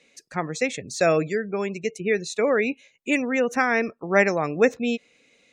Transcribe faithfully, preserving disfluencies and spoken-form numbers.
conversation. So you're going to get to hear the story in real time right along with me.